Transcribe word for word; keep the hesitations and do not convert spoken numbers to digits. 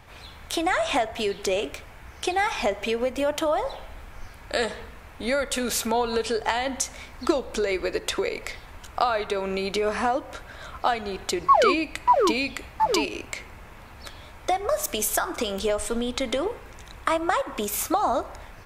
Can I help you dig? Can I help you with your toil? Eh, you're too small, little ant. Go play with a twig. I don't need your help. I need to dig, dig, dig. There must be something here for me to do. I might be small,